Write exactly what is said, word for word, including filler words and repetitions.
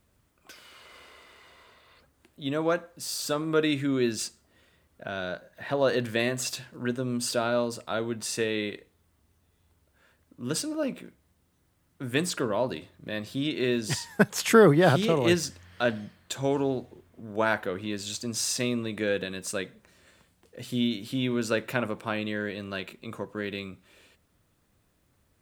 You know what? Somebody who is uh, hella advanced rhythm styles, I would say, listen to like Vince Guaraldi, man. He is... That's true, yeah, he totally. He is a total wacko. He is just insanely good, and it's like, he he was like kind of a pioneer in like incorporating